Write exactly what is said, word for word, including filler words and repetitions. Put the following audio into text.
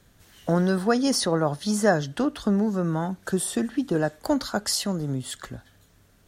On ne voyait sur leur visage d'autre mouvement que celui de la contraction des muscles.